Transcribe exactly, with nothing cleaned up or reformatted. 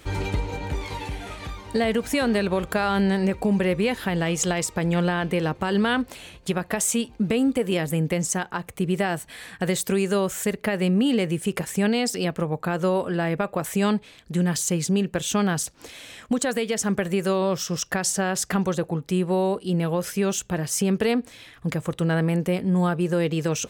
La erupción del volcán de Cumbre Vieja en la isla española de La Palma lleva casi veinte días de intensa actividad. Ha destruido cerca de mil edificaciones y ha provocado la evacuación de unas seis mil personas. Muchas de ellas han perdido sus casas, campos de cultivo y negocios para siempre, aunque afortunadamente no ha habido heridos